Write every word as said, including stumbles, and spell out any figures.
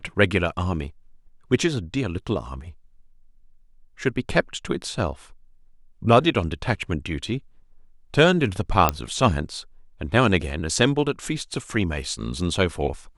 regular army, which is a dear little army, should be kept to itself, blooded on detachment duty, turned into the paths of science, and now and again assembled at feasts of Freemasons and so forth.